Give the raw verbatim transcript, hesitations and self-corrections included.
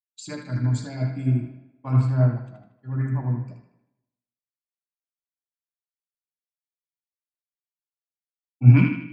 Sepa, no sé a ti cuál sea la categoría favorita. Ujú.